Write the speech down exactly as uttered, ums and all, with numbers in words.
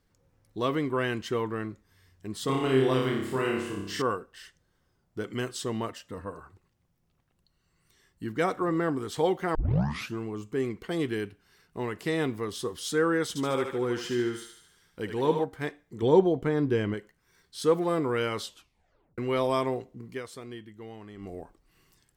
loving grandchildren, and so many loving friends from church that meant so much to her. You've got to remember this whole conversation was being painted on a canvas of serious medical issues, a global pa- global pandemic, civil unrest, and well, I don't guess I need to go on anymore.